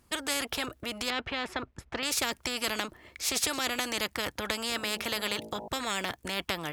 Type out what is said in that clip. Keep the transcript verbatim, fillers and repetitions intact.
ദൈർഘ്യം, വിദ്യാഭ്യാസം, സ്ത്രീ ശാക്തീകരണം, ശിശുമരണ നിരക്ക് തുടങ്ങിയ മേഖലകളിൽ ഒപ്പമാണ് നേട്ടങ്ങൾ.